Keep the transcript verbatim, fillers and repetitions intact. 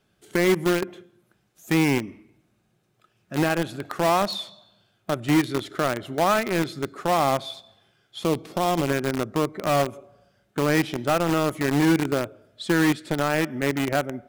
favorite theme, and that is the cross of Jesus Christ. Why is the cross so prominent in the book of Galatians? I don't know if you're new to the series tonight, maybe you haven't